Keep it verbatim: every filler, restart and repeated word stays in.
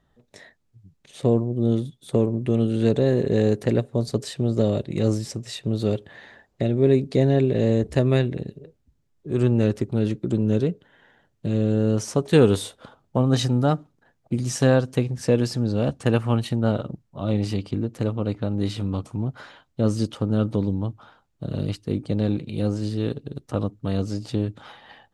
Sorduğunuz, sorduğunuz üzere e, telefon satışımız da var, yazıcı satışımız var. Yani böyle genel e, temel ürünleri, teknolojik ürünleri e, satıyoruz. Onun dışında bilgisayar teknik servisimiz var. Telefon için de aynı şekilde telefon ekran değişim bakımı, yazıcı toner dolumu, e, işte genel yazıcı tanıtma, yazıcı